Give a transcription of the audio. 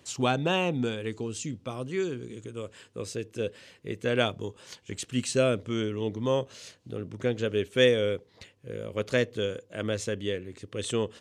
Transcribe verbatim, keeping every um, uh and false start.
soi-même, elle est conçue par Dieu dans, dans cet état-là. Bon, j'explique ça un peu longuement dans le bouquin que j'avais fait, euh, euh, Retraite à Massabielle. L'expression